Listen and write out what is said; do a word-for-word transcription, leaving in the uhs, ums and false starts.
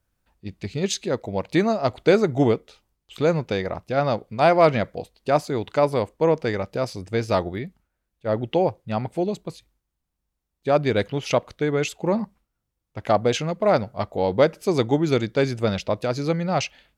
И технически, ако Мартина, ако те загубят последната игра, тя е на най-важния пост, тя се е отказала в първата игра, тя с две загуби, тя е готова, няма какво да спаси. Тя директно с шапката й беше скорена. Така беше направено. Ако Албетица загуби заради тези две неща, тя си заминаш.